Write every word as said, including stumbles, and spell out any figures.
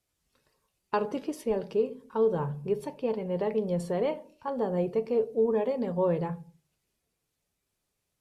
Artifizialki, hau da, gizakiaren eraginez ere, alda daiteke uraren egoera.